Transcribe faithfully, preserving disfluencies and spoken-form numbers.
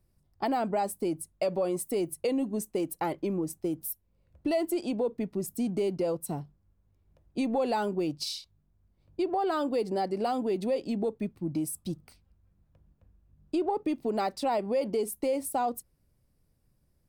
Anambra State, Ebonyi State, Enugu State, and Imo State. Plenty Igbo people still dey Delta. Igbo language. Igbo language na the language wey Igbo people dey speak. Igbo people na tribe wey dey stay south